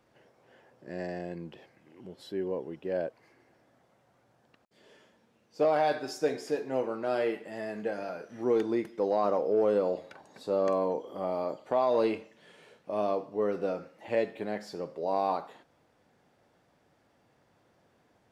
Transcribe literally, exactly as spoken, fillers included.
and we'll see what we get. So I had this thing sitting overnight, and uh, really leaked a lot of oil. So uh, probably uh, where the head connects to the block.